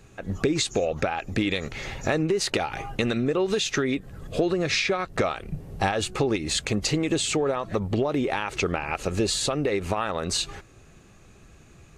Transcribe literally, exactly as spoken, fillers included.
baseball bat beating, and this guy in the middle of the street holding a shotgun. As police continue to sort out the bloody aftermath of this Sunday violence,